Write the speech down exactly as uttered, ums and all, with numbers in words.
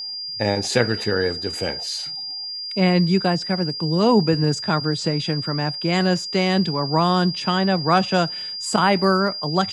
and Secretary of Defense. And you guys cover the globe in this conversation, from Afghanistan to Iran, China, Russia, cyber, election.